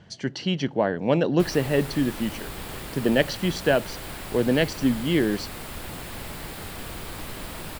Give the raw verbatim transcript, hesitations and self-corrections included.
strategic wiring, one that looks ahead to the future, to the next few steps or the next few years